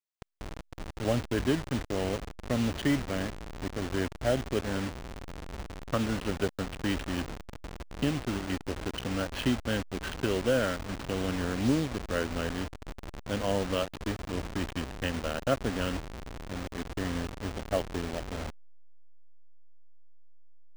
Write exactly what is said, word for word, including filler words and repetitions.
once they did control it from the seed bank, because they had put in hundreds of different species into the ecosystem, that seed bank was still there, and so when you remove the Phragmites, then all of that spe- those species came back up again, and what you're seeing is, is a healthy wetland.